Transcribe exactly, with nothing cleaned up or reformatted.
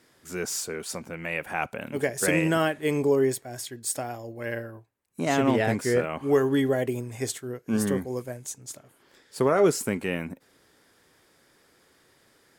exists, so something may have happened. Okay, so right? Not Inglourious Basterds style where yeah, I don't think so. We're rewriting histor- historical mm. events and stuff. So what I was thinking,